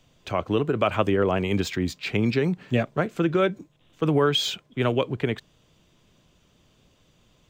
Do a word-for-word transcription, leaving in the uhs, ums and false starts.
talk a little bit about how the airline industry is changing, yep. right? For the good, for the worse, you know, what we can expect.